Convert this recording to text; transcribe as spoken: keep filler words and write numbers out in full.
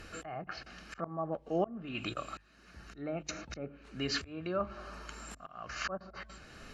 text from our own video. Let's check this video. Uh, first